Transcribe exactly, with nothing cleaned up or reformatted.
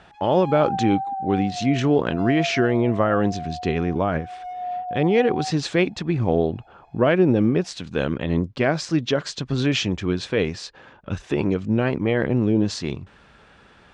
All about Duke were these usual and reassuring environs of his daily life, and yet it was his fate to behold, right in the midst of them and in ghastly juxtaposition to his face, a thing of nightmare and lunacy.